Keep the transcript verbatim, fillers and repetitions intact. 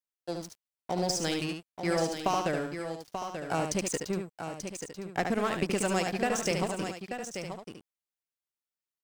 almost ninety year old father, year old father uh, takes it too. Uh, takes it too. I put him on because I'm like, you got to stay healthy. I'm like, you got to stay healthy.